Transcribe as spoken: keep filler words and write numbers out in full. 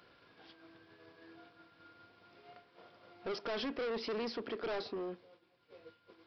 Расскажи про Василису Прекрасную.